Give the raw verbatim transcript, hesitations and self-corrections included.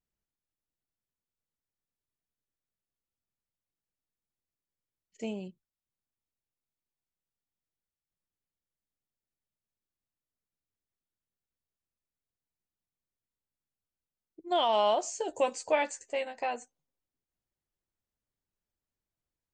Sim. Nossa, quantos quartos que tem na casa?